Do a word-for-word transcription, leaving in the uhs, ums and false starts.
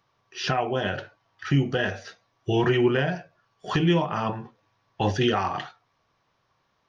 llawer, rhywbeth, o rywle, chwilio am, oddi ar.